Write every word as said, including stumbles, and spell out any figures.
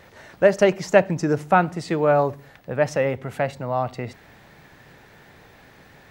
Let's take a step into the fantasy world of S A A Professional Artist.